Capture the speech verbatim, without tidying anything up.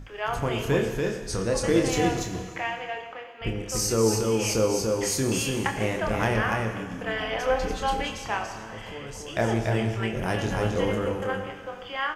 twenty-fifth? So that's crazy to me. So, so, so, so soon. soon. And I have, I have everything that I just, I just over and over.